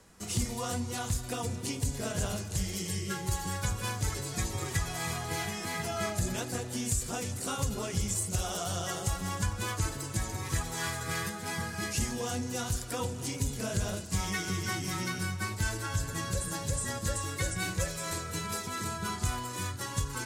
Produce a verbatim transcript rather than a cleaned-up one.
Hiwanya kau kinkaraki Unatakis hai kawaisna Hiwanya kau kinkaraki